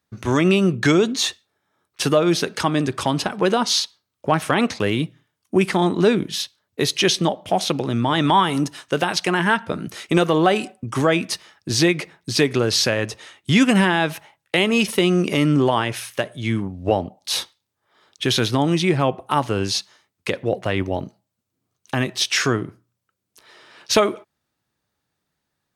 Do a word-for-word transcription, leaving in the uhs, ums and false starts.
bringing goods to those that come into contact with us, quite frankly, we can't lose. It's just not possible in my mind that that's going to happen. You know, the late, great Zig Ziglar said, you can have anything in life that you want, just as long as you help others get what they want. And it's true. So